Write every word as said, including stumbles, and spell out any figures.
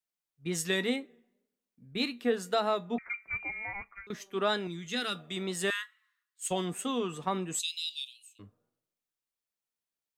Bizleri bir kez daha bu oluşturan Yüce Rabbimize sonsuz hamdü senalar olsun.